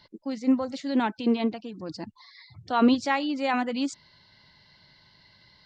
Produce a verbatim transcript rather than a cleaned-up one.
Cuisine বলতে শুধু north ইন্ডিয়ানটাকেই বোঝায়। তো আমি চাই যে আমাদের ইস্ট